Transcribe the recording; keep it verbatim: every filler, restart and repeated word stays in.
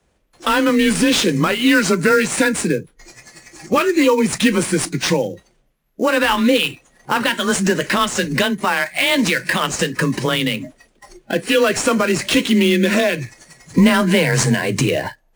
I'm a musician. My ears are very sensitive. Why do they always give us this patrol? What about me? I've got to listen to the constant gunfire and your constant complaining. I feel like somebody's kicking me in the head. Now there's an idea.